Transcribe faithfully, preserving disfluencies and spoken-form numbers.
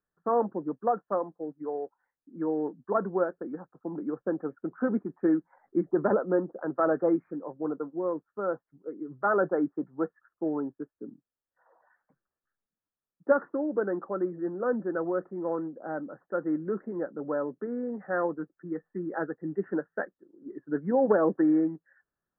samples, your blood samples, your your blood work that you have performed at your centre has contributed to is development and validation of one of the world's first validated risk scoring systems. Doug Thorburn and colleagues in London are working on um, a study looking at the well-being. How does P S C as a condition affect sort of your well-being?